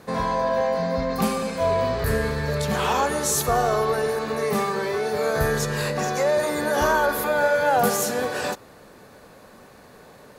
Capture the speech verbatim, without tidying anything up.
But your heart is falling in reverse. It's getting hard for us to